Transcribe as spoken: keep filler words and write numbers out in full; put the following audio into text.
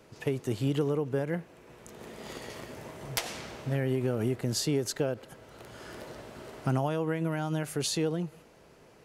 dissipate the heat a little better. There you go. You can see it's got an oil ring around there for sealing.